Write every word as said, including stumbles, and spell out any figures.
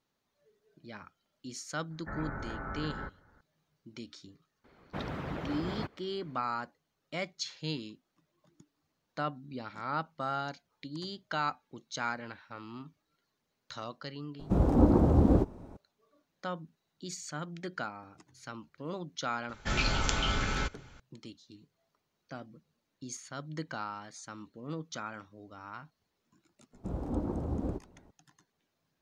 या इस शब्द को देखते हैं। देखिए, टी के बाद एच है, तब यहाँ पर टी का उच्चारण हम थ करेंगे। तब इस शब्द का संपूर्ण उच्चारण, देखिए, तब इस शब्द का संपूर्ण उच्चारण होगा